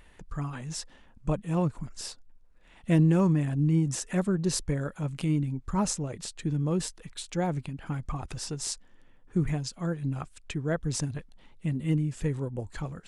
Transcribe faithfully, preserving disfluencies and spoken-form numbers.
prize but eloquence, and no man needs ever despair of gaining proselytes to the most extravagant hypothesis who has art enough to represent it in any favorable colors.